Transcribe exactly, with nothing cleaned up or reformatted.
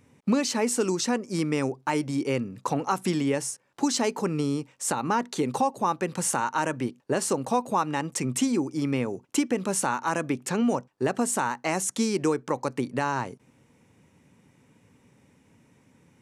เมื่อใช้โซลูชันอีเมล ไอ ดี เอ็น ของ Affilius ผู้ใช้คนนี้สามารถเขียนข้อความเป็นภาษาอาหรับิกและส่งข้อความนั้นถึงที่อยู่อีเมลที่เป็นภาษาอาหรับิกทั้งหมดและภาษา เอส ซี ไอ โดยปกติได้